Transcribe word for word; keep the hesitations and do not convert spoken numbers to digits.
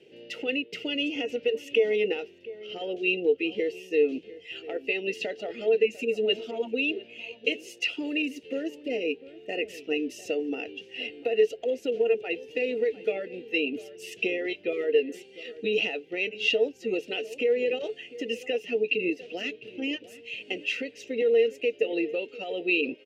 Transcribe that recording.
twenty twenty hasn't been scary enough. Halloween will be here soon. Our family starts our holiday season with Halloween. It's Tony's birthday. That explains so much. But it's also one of my favorite garden themes, scary gardens. We have Randy Schultz, who is not scary at all, to discuss how we can use black plants and tricks for your landscape that will evoke Halloween.